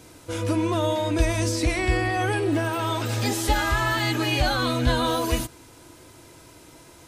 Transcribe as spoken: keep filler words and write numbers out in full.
The moment's here and now. Inside we all know.